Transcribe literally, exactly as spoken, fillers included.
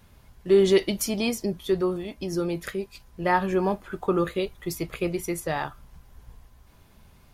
Le jeu utilise une pseudo-vue isométrique largement plus colorée que ses prédécesseurs.